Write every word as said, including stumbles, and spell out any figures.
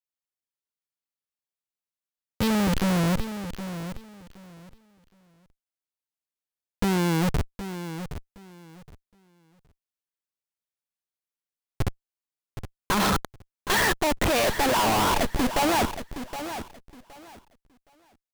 โอเคแต่เราอ่ะก็แบบ